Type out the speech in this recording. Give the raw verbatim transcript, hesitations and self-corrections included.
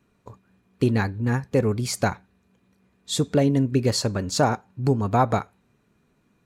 tinag na terorista. Supply ng bigas sa bansa bumababa.